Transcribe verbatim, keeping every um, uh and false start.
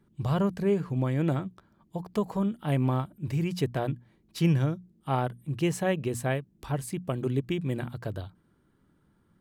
ᱵᱷᱟᱨᱚᱛᱨᱮ ᱦᱩᱢᱟᱭᱩᱱᱟᱜ ᱚᱠᱛᱚ ᱠᱷᱚᱱ ᱟᱭᱢᱟ ᱫᱷᱤᱨᱤᱪᱮᱛᱟᱱ ᱪᱤᱱᱦᱟᱹ ᱟᱨ ᱜᱮᱥᱟᱭ ᱜᱮᱥᱟᱭ ᱯᱷᱟᱨᱥᱤ ᱯᱟᱱᱰᱩᱞᱤᱯᱤ ᱢᱮᱱᱟᱜ ᱟᱠᱟᱫᱟ ᱾